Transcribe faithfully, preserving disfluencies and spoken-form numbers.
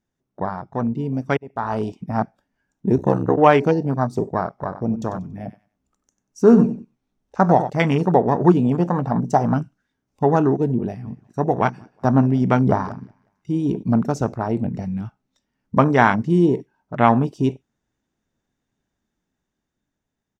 กว่าคนที่ไม่ค่อยได้ไปนะครับหรือคนรวยก็จะมีความสุขกว่ากว่าคนจนนะซึ่งถ้าบอกแค่นี้ก็บอกว่าโอ้ยอย่างนี้ไม่ต้องมาทำวิจัยมั้งเพราะว่ารู้กันอยู่แล้วเขาบอกว่าแต่มันมีบางอย่างที่มันก็เซอร์ไพรส์เหมือนกันเนาะบางอย่างที่เราไม่คิด